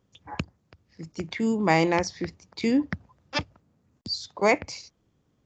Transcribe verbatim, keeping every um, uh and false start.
fifty-two minus fifty-two squared